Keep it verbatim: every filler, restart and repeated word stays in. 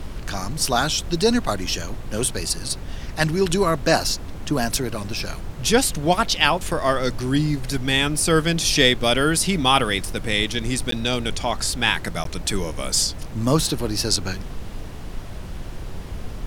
com slash The Dinner Party Show, no spaces, and we'll do our best to answer it on the show. Just watch out for our aggrieved manservant, Shea Butters. He moderates the page, and he's been known to talk smack about the two of us. Most of what he says about